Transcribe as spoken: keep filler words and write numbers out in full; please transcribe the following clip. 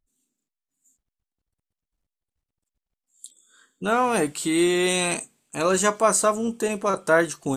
Não, é que ela já passava um tempo à tarde com